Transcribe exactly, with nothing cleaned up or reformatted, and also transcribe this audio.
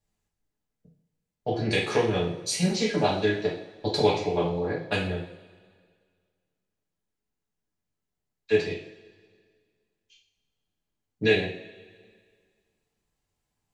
어, 근데 그러면 생지를 만들 때 버터가 들어가는 거예요? 아니면, 네네. 네네.